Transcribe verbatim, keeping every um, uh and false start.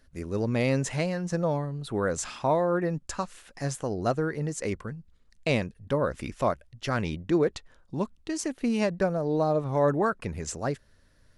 The little man's hands and arms were as hard and tough as the leather in his apron, and Dorothy thought Johnny Dooit looked as if he had done a lot of hard work in his life.